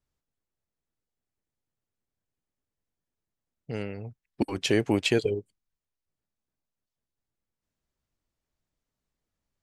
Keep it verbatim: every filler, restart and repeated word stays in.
हम्म। पूछिए पूछिए तो।